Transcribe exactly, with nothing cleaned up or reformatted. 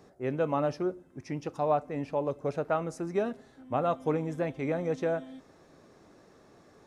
Endi mana shu uchinchi qavatda inshaalloh ko'rsatamiz sizga. Mana qo'lingizdan kelgangacha